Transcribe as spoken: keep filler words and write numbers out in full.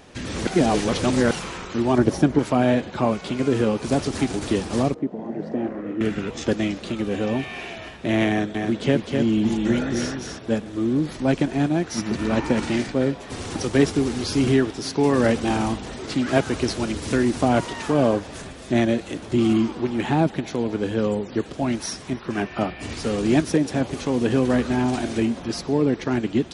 Yeah, here. We wanted to simplify it, call it King of the Hill, because that's what people get. A lot of people understand when they hear the, the name King of the Hill. And, and we kept, kept the strings that move like an Annex, because mm-hmm. we like that gameplay. And so basically what you see here with the score right now, Team Epic is winning thirty-five to twelve. And it, it, the when you have control over the hill, your points increment up. So the N-Saints have control of the hill right now, and the, the score they're trying to get to